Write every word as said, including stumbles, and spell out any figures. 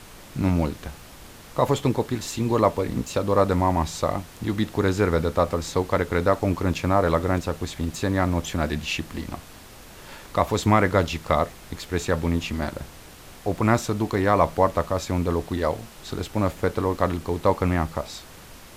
Nu multe. Că a fost un copil singur la părinți, adorat de mama sa, iubit cu rezerve de tatăl său, care credea cu o încrâncenare la granița cu sfințenia în noțiunea de disciplină. Că a fost mare gagicar, expresia bunicii mele. O punea să ducă ea la poarta casei unde locuiau, să le spună fetelor care îl căutau că nu e acasă.